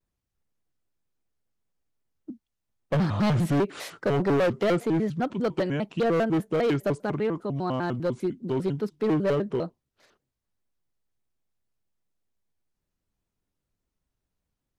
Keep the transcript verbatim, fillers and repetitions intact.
Sí, como que volteas y dices, no, pues lo tenía aquí hablando, está y está hasta arriba como a doscientos pies de alto.